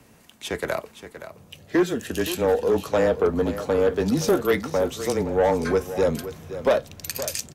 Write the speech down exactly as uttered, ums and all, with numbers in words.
Check it out. Check it out. Here's a traditional O-clamp or mini clamp, and these are great clamps. There's nothing wrong with them. But